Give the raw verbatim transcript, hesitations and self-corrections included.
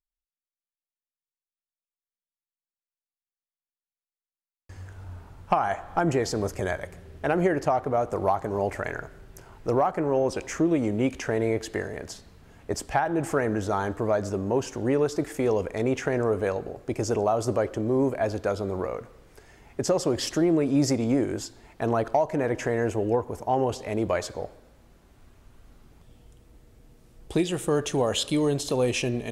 Hi, I'm Jason with Kinetic, and I'm here to talk about the Rock and Roll Trainer. The Rock and Roll is a truly unique training experience. Its patented frame design provides the most realistic feel of any trainer available because it allows the bike to move as it does on the road. It's also extremely easy to use, and like all Kinetic trainers, will work with almost any bicycle. Please refer to our skewer installation